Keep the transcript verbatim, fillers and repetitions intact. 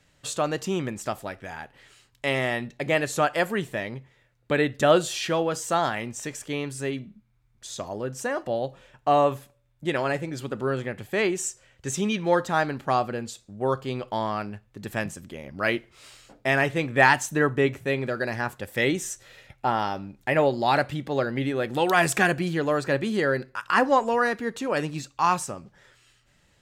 on the team and stuff like that. And again, it's not everything, but it does show a sign. Six games is a solid sample of, you know, and I think this is what the Bruins are going to have to face. Does he need more time in Providence working on the defensive game, right? And I think that's their big thing they're going to have to face. Um, I know a lot of people are immediately like, Lohrei has got to be here. Lohrei's got to be here. And I want Lohrei up here too. I think he's awesome.